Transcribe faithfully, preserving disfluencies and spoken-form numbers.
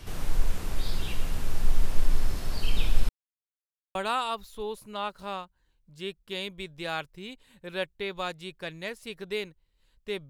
बड़ा अफसोसनाक हा जे केईं विद्यार्थी रट्टेबाजी कन्नै सिखदे न ते